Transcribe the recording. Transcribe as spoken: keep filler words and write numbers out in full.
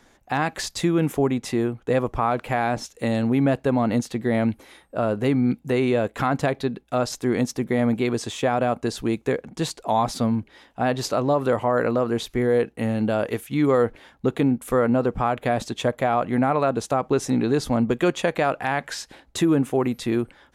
Acts two and forty-two. They have a podcast, and we met them on Instagram. Uh, they they uh, contacted us through Instagram and gave us a shout out this week. They're just awesome. I just I love their heart. I love their spirit. And uh, if you are looking for another podcast to check out, you're not allowed to stop listening to this one, but go check out Acts two and forty-two.